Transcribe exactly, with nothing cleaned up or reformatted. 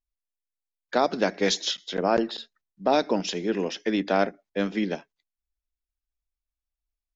Cap d'aquests treballs va aconseguir-los editar en vida.